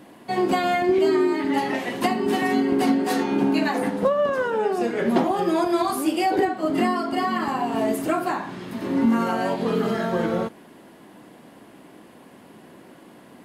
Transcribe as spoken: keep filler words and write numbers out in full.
¿Qué más? No, no, no, sigue otra, otra, otra estrofa. No, pues no me acuerdo.